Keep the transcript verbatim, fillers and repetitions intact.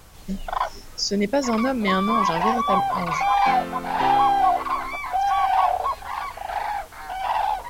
Ce n'est pas un homme, mais un ange, un véritable ange.